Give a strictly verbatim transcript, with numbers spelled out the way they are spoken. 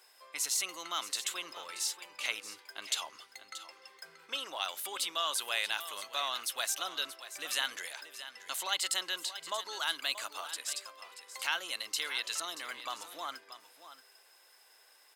is a single mum to twin boys, Caden and Tom. Meanwhile, forty miles away in affluent Barnes, West London, lives Andrea, a flight attendant, model and makeup artist. Callie, an interior designer and mum of one,